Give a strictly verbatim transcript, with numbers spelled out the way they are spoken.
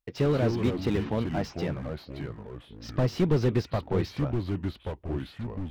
Хотел разбить телефон о стену. Спасибо за беспокойство.